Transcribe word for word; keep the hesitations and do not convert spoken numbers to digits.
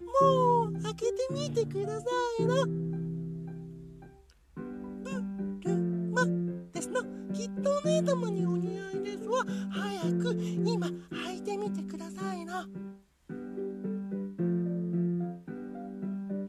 もう開けてみてくださいな。ブルマですの。きっとお姉様にお似合いですわ。早く今履いてみてくださいな。